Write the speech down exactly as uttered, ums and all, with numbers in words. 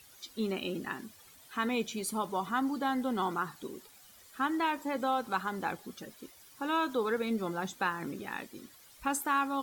اینه عیناً. همه چیزها با هم بودند و نامحدود. هم در تعداد و هم در کوچکی. حالا دوباره به این جملهش برمیگردیم. پس در واقع